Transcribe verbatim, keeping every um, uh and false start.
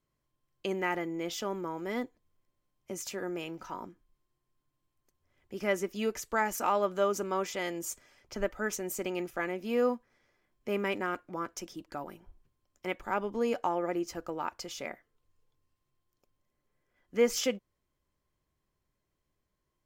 in that initial moment is to remain calm. Because if you express all of those emotions to the person sitting in front of you, they might not want to keep going. And it probably already took a lot to share. This should